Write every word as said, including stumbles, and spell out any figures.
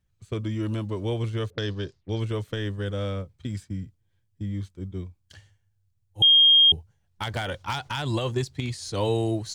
So do you remember what was your favorite? What was your favorite uh, piece he he used to do? Oh, I got it. I I love this piece so